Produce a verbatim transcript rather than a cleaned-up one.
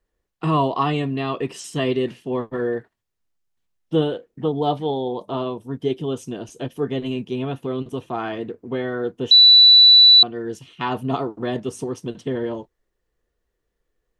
Oh, I am now excited for the the level of ridiculousness if we're getting a Game of Thronesified where the showrunners have not read the source material.